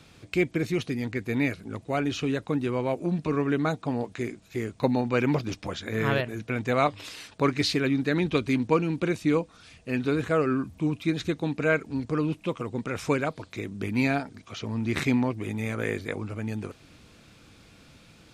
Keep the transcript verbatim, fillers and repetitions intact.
qué precios tenían que tener, lo cual eso ya conllevaba un problema como que, que como veremos después. Eh, planteaba, porque si el ayuntamiento te impone un precio, entonces, claro, tú tienes que comprar un producto que lo compras fuera, porque venía, según dijimos, venía desde algunos venían de